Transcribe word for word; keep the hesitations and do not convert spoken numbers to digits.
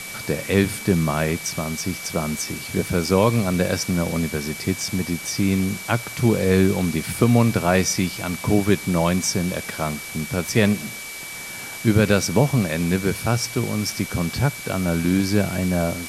Der elfte Mai zweitausendzwanzig. Wir versorgen an der Essener Universitätsmedizin aktuell um die fünfunddreißig an Covid neunzehn erkrankten Patienten. Über das Wochenende befasste uns die Kontaktanalyse einer